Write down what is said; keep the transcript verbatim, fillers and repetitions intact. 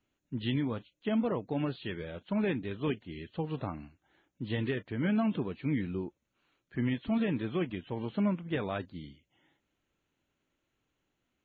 Geneva Chamber of Commerce shebe Chonglen de Zogi Soksutang, Jende Tumenang Tuba Chungyulu, Pumi Chonglen de Zogi Soksusanang Tubya Lagi.